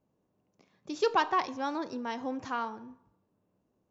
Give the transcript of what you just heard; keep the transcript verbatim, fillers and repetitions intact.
Tissue Prata is well known in my hometown